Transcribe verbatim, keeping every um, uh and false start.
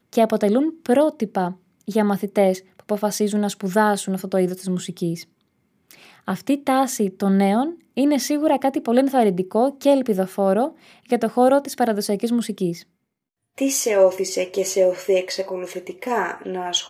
και αποτελούν πρότυπα για μαθητές που αποφασίζουν να σπουδάσουν αυτό το είδος της μουσικής. Αυτή η τάση των νέων είναι σίγουρα κάτι πολύ ενθαρρυντικό και ελπιδοφόρο για το χώρο της παραδοσιακής μουσικής. Τι σε όθησε και σε οθεί εξακολουθητικά να ασχοληθείς